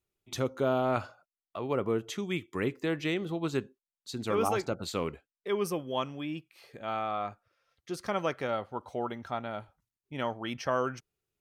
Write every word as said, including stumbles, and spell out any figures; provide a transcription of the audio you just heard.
took uh, a, what about a two week break there, James? What was it since our last like, episode? It was a one week, uh, just kind of like a recording kind of, you know, recharge.